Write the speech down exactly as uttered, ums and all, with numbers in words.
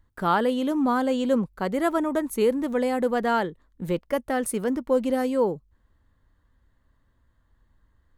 காலையிலும் மாலையிலும் கதிரவனுடன் சேர்ந்து விளையாடுவதால் வெட்கத்தால் சிவந்து போகிறாயோ?